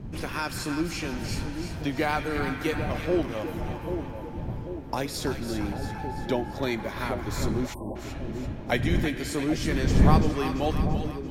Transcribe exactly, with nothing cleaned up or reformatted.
to have solutions to gather and get a hold of. I certainly don't claim to have the solution. I do think the solution is probably multiple.